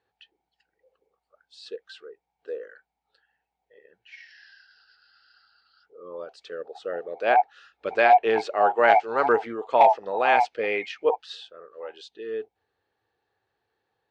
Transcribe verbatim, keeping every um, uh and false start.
two, three, four, five, six right there. And oh, that's terrible. Sorry about that. But that is our graph. Remember, if you recall from the last page, whoops, I don't know what I just did.